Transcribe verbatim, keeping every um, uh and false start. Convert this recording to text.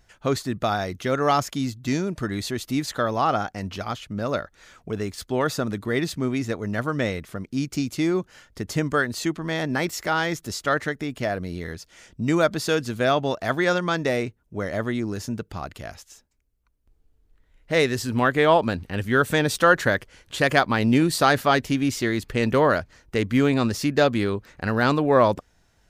hosted by Jodorowsky's Dune producer Steve Scarlatta and Josh Miller, where they explore some of the greatest movies that were never made, from E T two to Tim Burton's Superman, Night Skies to Star Trek The Academy Years. New episodes available every other Monday, wherever you listen to podcasts. Hey, this is Mark A. Altman, and if you're a fan of Star Trek, check out my new sci-fi T V series Pandora, debuting on the C W and around the world